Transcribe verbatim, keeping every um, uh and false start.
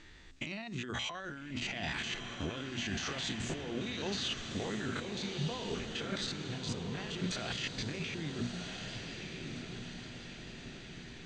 and your hard-earned cash. Whether it's your trusty four wheels or your cozy abode, Chuck C has the magic touch to make sure you're